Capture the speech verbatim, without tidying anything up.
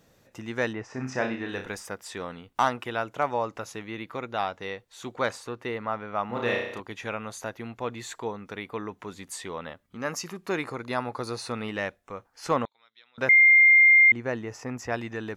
i livelli essenziali delle prestazioni. Anche l'altra volta, se vi ricordate, su questo tema avevamo detto che c'erano stati un po' di scontri con l'opposizione. Innanzitutto ricordiamo cosa sono i L E P. Sono, come abbiamo detto, i livelli essenziali delle